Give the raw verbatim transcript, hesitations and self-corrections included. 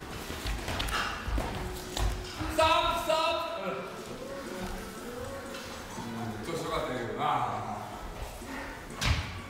Stop! Stop! 調子よかったけどな。